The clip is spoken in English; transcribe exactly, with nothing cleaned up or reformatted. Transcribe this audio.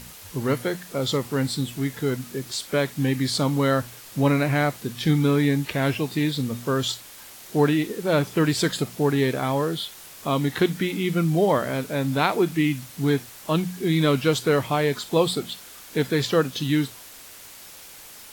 horrific. Uh, so, for instance, we could expect maybe somewhere one and a half to two million casualties in the first forty, uh, thirty-six to forty-eight hours. Um, it could be even more, and, and that would be with un, you know just their high explosives. If they started to use